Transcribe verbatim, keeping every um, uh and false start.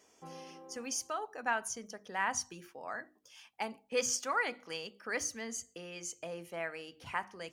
So we spoke about Sinterklaas before, and historically, Christmas is a very Catholic